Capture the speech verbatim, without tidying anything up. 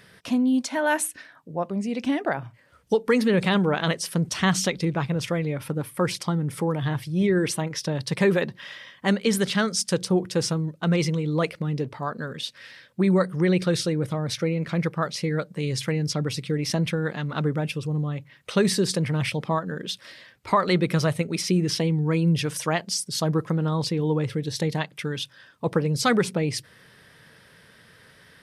Can you tell us what brings you to Canberra? What brings me to Canberra, and it's fantastic to be back in Australia for the first time in four and a half years thanks to, to COVID, um, is the chance to talk to some amazingly like-minded partners. We work really closely with our Australian counterparts here at the Australian Cybersecurity Centre. Um, Abby Bradshaw is one of my closest international partners, partly because I think we see the same range of threats, the cyber criminality all the way through to state actors operating in cyberspace.